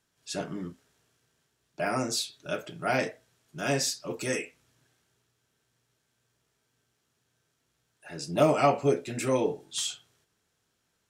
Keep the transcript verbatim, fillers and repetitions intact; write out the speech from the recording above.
Something balanced, left and right. Nice. Okay. Has no output controls.